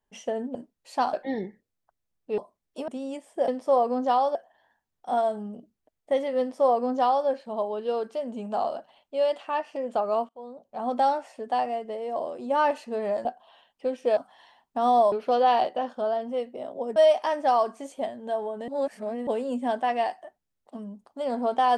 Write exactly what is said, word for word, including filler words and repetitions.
深的上嗯。因为第一次坐公交的，嗯，在这边坐公交的时候我就震惊到了。因为它是早高峰，然后当时大概得有一二十个人，就是然后比如说在在荷兰这边，我会按照之前的我那我印象大概嗯，那个时候大家